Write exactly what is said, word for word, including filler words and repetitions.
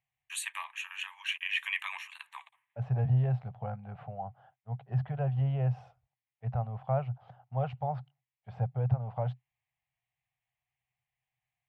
Je sais pas, j'avoue, je connais pas grand-chose là-dedans. Ah, c'est la vieillesse le problème de fond, hein. Donc, est-ce que la vieillesse est un naufrage? Moi, je pense que ça peut être un naufrage